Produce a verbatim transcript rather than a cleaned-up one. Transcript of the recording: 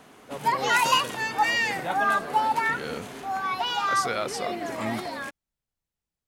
Yeah. I said I saw. I'm